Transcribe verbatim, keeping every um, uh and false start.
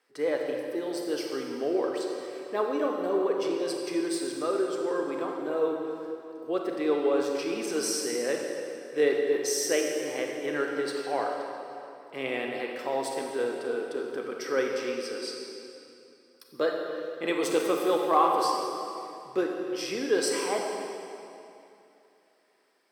death. He feels this remorse. Now, we don't know what Judas, Judas's motives were. We don't know what the deal was. Jesus said that, that Satan had entered his heart and had caused him to, to, to, to betray Jesus. But, and it was to fulfill prophecy. But Judas had